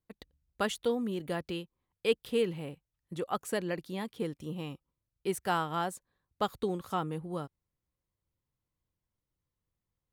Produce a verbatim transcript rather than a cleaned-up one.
پشتو میرگاٹے ایک کھیل ہے جو اکثر لڑکیاں کھیلتی ہیں اس کا آغاز پختونخوا میں ہوا ۔